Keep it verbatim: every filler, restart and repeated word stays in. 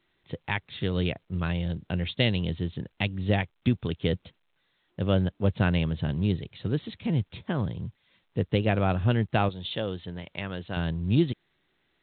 It's actually, my understanding is, it's an exact duplicate of what's on Amazon Music. So this is kind of telling that they got about one hundred thousand shows in the Amazon Music